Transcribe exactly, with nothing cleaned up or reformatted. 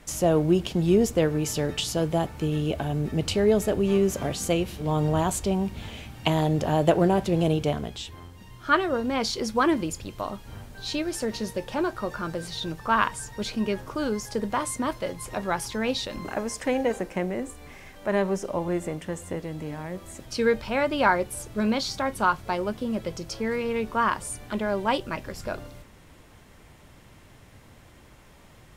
So we can use their research so that the um, materials that we use are safe, long-lasting, and uh, that we're not doing any damage. Hannah Romish is one of these people. She researches the chemical composition of glass, which can give clues to the best methods of restoration. I was trained as a chemist, but I was always interested in the arts. To repair the arts, Romish starts off by looking at the deteriorated glass under a light microscope.